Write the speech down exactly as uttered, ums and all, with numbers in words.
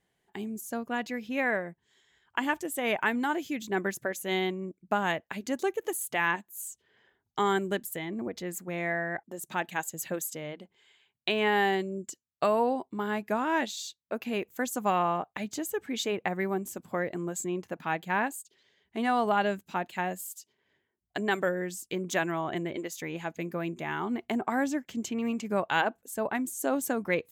I'm so glad you're here. I have to say, I'm not a huge numbers person, but I did look at the stats on Libsyn, which is where this podcast is hosted. And oh my gosh. Okay, first of all, I just appreciate everyone's support in listening to the podcast. I know a lot of podcast numbers in general in the industry have been going down, and ours are continuing to go up. So I'm so, so grateful